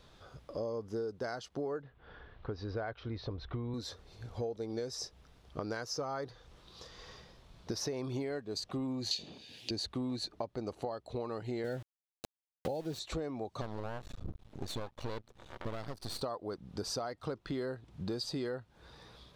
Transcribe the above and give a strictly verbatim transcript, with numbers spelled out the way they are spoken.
of the dashboard, because there's actually some screws holding this on that side. The same here, the screws, the screws up in the far corner here. All this trim will come off, it's all clipped, but I have to start with the side clip here, this here,